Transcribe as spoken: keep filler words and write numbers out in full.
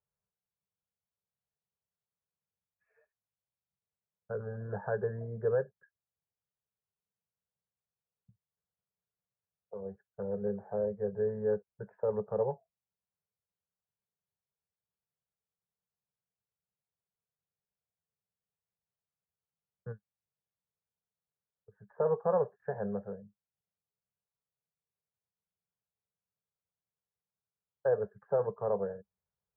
هل الحاجة دي جماد؟ طيب هل الحاجة ديت بتشتغل بالكهرباء؟ مم. بس بتشتغل بالكهرباء بتتشحن مثلا يعني. أيوة بس بتشتغل بالكهرباء يعني.